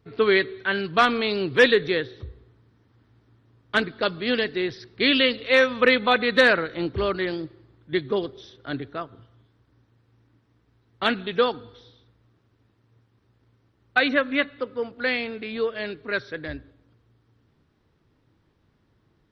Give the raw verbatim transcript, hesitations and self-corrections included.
to it and bombing villages and communities, killing everybody there, including the goats and the cows and the dogs. I have yet to complain the U N President